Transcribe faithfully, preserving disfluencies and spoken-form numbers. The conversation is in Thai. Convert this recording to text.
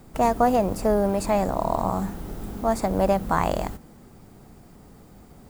แกก็เห็นชื่อไม่ใช่หรอว่าฉันไม่ได้ไปอ่ะ